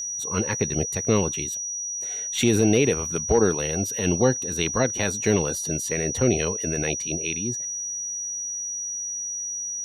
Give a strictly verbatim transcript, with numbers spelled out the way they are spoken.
on academic technologies. She is a native of the Borderlands and worked as a broadcast journalist in San Antonio in the nineteen eighties